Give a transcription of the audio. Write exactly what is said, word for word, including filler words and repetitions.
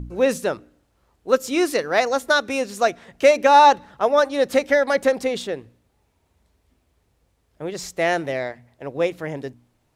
wisdom. Let's use it, right? Let's not be just like, okay, God, I want you to take care of my temptation. And we just stand there and wait for him to